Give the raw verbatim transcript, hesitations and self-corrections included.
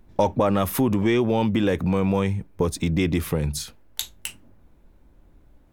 Okpa na food wey wan be like moi moi, but e dey different.